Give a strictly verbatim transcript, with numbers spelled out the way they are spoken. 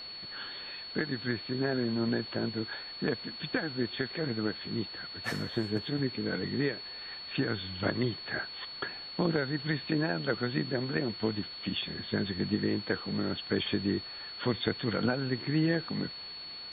per ripristinare non è tanto, bisogna cercare dove è finita, perché la sensazione che l'allegria sia svanita. Ora ripristinarla così d'amblè è un po' difficile, nel senso che diventa come una specie di forzatura. L'allegria come